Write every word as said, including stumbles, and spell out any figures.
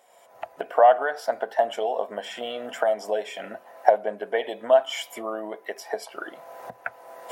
The progress and potential of machine translation have been debated much through its history.